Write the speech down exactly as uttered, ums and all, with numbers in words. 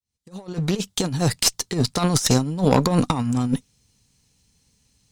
Jag håller blicken högt utan att se någon annan